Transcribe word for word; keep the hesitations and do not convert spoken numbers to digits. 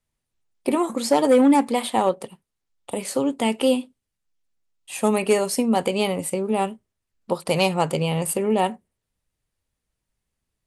Queremos cruzar de una playa a otra. Resulta que yo me quedo sin batería en el celular, vos tenés batería en el celular,